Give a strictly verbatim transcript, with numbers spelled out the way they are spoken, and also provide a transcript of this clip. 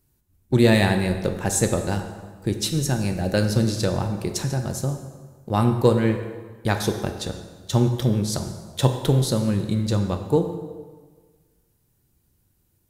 우리아의 아내였던 밧세바가 그의 침상에 나단 선지자와 함께 찾아가서 왕권을 약속받죠. 정통성, 적통성을 인정받고